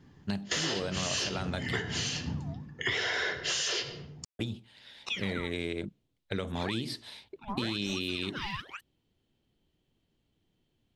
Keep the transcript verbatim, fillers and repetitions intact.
nativo de Nueva Zelanda aquí. Y, eh, los maorís y